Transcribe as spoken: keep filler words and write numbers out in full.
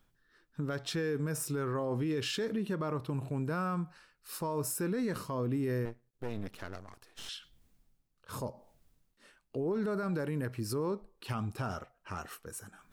و چه مثل راوی شعری که براتون خوندم فاصله خالی بین کلماتش. خب قول دادم در این اپیزود کمتر حرف بزنم.